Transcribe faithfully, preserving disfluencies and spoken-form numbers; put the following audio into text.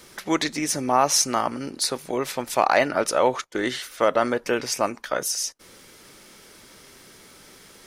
wurde diese Maßnahmen sowohl vom Verein als auch durch Fördermittel des Landkreises.